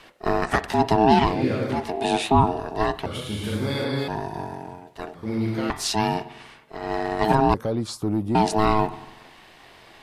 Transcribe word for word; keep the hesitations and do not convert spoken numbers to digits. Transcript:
в открытом мире, это безусловно, да, то есть интернет, там, коммуникации, огромное количество людей знают